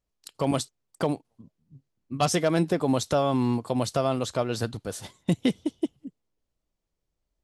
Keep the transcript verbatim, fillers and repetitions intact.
Como, es- como- básicamente como estaban, como estaban los cables de tu P C.